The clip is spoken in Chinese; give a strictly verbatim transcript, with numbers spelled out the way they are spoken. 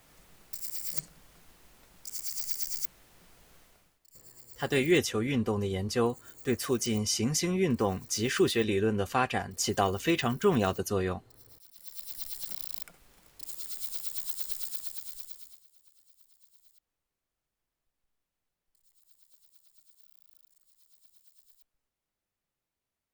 他对月球运动的研究对促进行星运动及数学理论的发展起到了非常重要的作用。